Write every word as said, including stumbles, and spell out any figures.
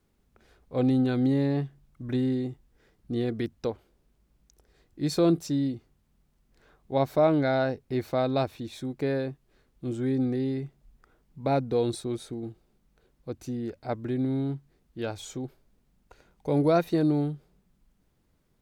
Oni nyamie bli nie bito isonti wafanga efa lafi suke nzuine ba donsosu oti abrinu yasu kongu afienu